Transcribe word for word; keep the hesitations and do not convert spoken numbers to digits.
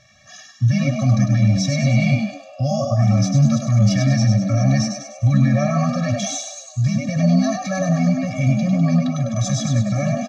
del contenido C N E o de las juntas provinciales electorales vulneraron los derechos. Determinar claramente en qué momento del proceso electoral